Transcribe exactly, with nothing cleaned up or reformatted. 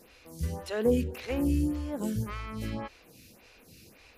te l'écrire.